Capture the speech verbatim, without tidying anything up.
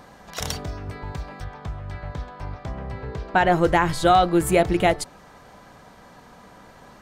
Para rodar jogos e aplicativos.